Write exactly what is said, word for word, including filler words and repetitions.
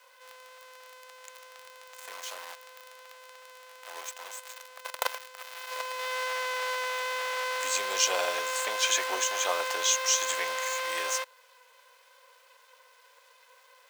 zwiększenie głośność. Widzimy, że zwiększa się głośność, ale też przydźwięk jest